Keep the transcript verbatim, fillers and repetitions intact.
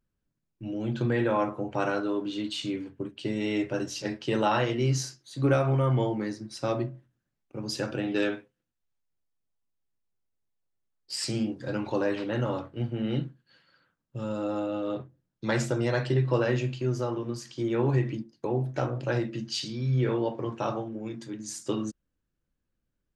Muito melhor comparado ao Objetivo, porque parecia que lá eles seguravam na mão mesmo, sabe? Pra você aprender. Sim, era um colégio menor. Uhum. Ah, mas também era aquele colégio que os alunos que ou repi- ou estavam para repetir ou aprontavam muito, eles todos.